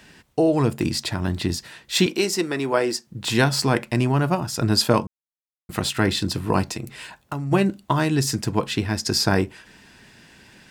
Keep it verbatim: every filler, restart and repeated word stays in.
all of these challenges. She is in many ways just like any one of us and has felt frustrations of writing. And when I listen to what she has to say,